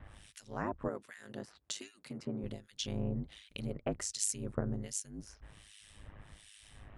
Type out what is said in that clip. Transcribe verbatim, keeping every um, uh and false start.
The lap robe round us, too, continued Emma Jane, in an ecstasy of reminiscence.